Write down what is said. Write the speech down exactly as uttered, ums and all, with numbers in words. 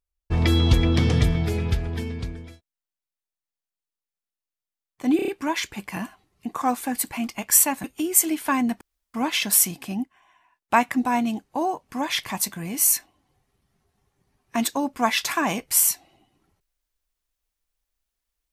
The new brush picker in Corel Photo Paint X seven easily find the brush you're seeking by combining all brush categories and all brush types